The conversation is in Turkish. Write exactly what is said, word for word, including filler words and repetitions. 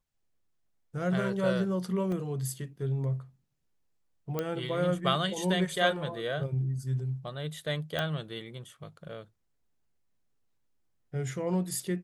Nereden Evet, evet. geldiğini hatırlamıyorum o disketlerin bak. Ama yani bayağı İlginç. bir Bana hiç on denk beş tane gelmedi vardı ya. ben de izledim. Bana hiç denk gelmedi. İlginç bak. Evet. Yani şu an o disket